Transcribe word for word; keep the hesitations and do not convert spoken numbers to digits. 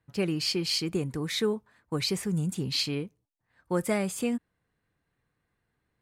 这里是十点读书，我是素年锦时，我在先。